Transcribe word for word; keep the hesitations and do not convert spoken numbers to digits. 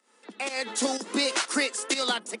And two big crits, still I take